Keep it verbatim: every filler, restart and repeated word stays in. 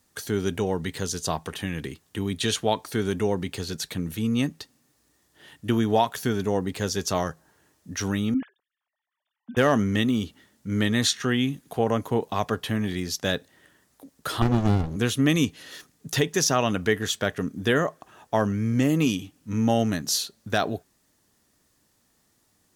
through the door because it's opportunity? Do we just walk through the door because it's convenient? Do we walk through the door because it's our dream? There are many ministry, quote unquote, opportunities that come along. There's many, take this out on a bigger spectrum. There are many moments that will